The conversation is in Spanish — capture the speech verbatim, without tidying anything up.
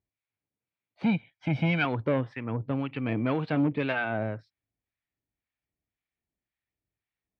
Sí, sí, sí, me gustó, sí, me gustó mucho, me, me gustan mucho las...